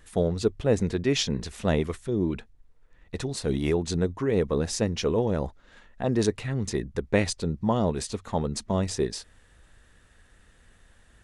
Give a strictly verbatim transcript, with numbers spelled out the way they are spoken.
forms a pleasant addition to flavor food. It also yields an agreeable essential oil, and is accounted the best and mildest of common spices.